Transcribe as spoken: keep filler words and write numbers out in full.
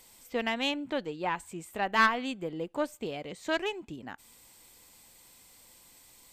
Gestionamento degli assi stradali delle costiere sorrentina.